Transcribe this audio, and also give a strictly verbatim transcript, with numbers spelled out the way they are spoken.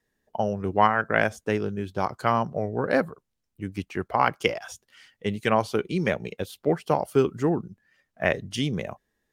on the wiregrass daily news dot com or wherever you get your podcast. And you can also email me at sports talk philip jordan at gmail